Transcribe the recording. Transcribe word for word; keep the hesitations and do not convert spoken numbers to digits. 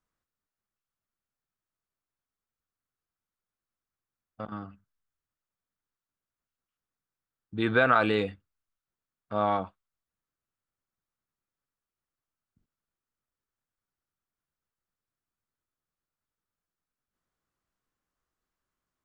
اه، بيبان عليه. اه.